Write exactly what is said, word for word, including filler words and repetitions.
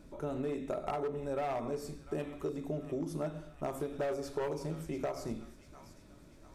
caneta, água mineral, nesse tempo de concurso, né, na frente das escolas sempre fica assim.